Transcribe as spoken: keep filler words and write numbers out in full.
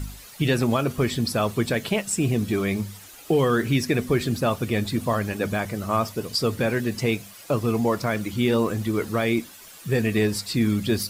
he doesn't want to push himself, which I can't see him doing, or he's going to push himself again too far and end up back in the hospital. So better to take a little more time to heal and do it right than it is to just